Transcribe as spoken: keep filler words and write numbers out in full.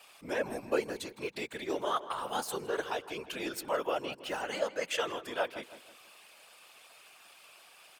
મેં મુંબઈ નજીકની ટેકરીઓમાં આવા સુંદર હાઇકિંગ ટ્રેલ્સ મળવાની ક્યારેય અપેક્ષા નહોતી રાખી.